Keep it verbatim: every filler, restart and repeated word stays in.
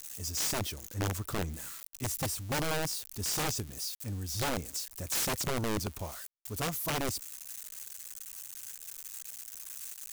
is essential in overcoming them. It's this willingness, decisiveness, and resilience that sets Marines apart. With our fighters